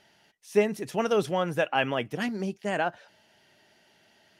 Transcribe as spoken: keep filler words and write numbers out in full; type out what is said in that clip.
since. It's one of those ones that I'm like, did I make that up?